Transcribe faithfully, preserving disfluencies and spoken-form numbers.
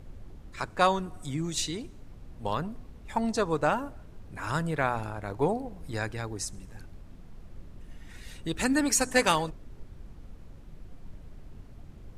가까운 이웃이 먼 형제보다 나으니라 라고 이야기하고 있습니다. 이 팬데믹 사태 가운데